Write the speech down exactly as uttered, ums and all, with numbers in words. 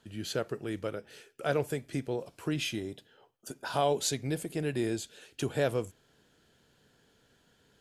you separately, but I don't think people appreciate how significant it is to have a